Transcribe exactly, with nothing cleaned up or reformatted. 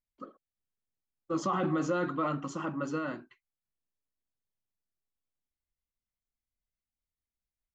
انت صاحب مزاج بقى، انت صاحب مزاج.